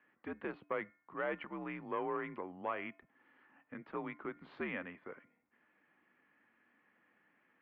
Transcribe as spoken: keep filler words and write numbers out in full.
Did this by gradually lowering the light until we couldn't see anything.